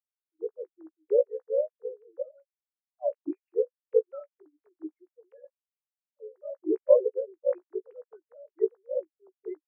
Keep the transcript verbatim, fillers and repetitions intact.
Just like you can get it, you're absolutely right. I'll teach you, but not so you can teach you from that. I will not be a part of everybody giving up their God-given right to a state